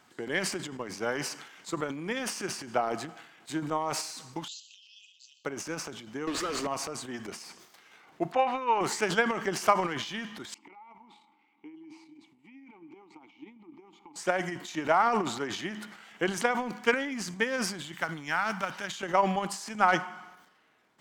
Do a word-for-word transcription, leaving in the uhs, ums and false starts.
A experiência de Moisés sobre a necessidade de nós buscar a presença de Deus nas nossas vidas. O povo, vocês lembram que eles estavam no Egito, escravos, eles viram Deus agindo, Deus consegue tirá-los do Egito. Eles levam três meses de caminhada até chegar ao Monte Sinai.